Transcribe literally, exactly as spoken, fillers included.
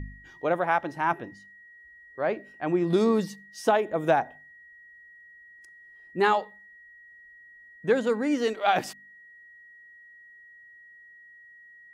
Whatever happens, happens, right? And we lose sight of that. Now, there's a reason... Uh,